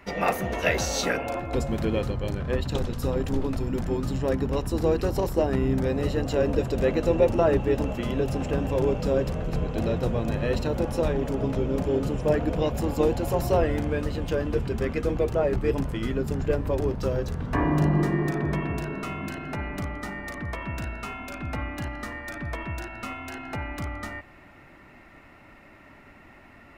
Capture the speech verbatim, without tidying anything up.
Massenbrechen. Das mit der Letterbahn. Ich hatte Zeit, Hurensöhne Bohnen zu Schwein gebracht, so sollte es auch sein. Wenn ich entscheiden dürfte, wer geht und wer bleibt, wären viele zum Sterben verurteilt. Das mit der Letterbahn. Ich hatte Zeit, Hurensöhne Bohnen zu Schwein gebracht, so sollte es auch sein. Wenn ich entscheiden dürfte, wer geht und wer bleibt, wären viele zum Sterben verurteilt.